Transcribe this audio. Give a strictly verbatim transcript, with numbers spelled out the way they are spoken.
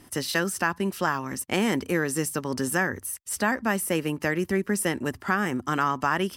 to show-stopping flowers and irresistible desserts. Start by saving thirty-three percent with Prime on all body